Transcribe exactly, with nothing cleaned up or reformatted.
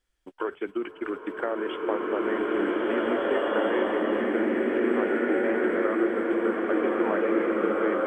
Proceduri chirurgicale și pansamente zilnice care necesită aceste generală să fie mai